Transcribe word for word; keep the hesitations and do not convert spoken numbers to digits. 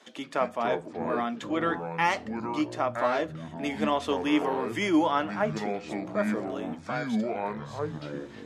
Geek Top five. We're on Twitter at Geek Top five, and you can also leave a review on iTunes, preferably five stars.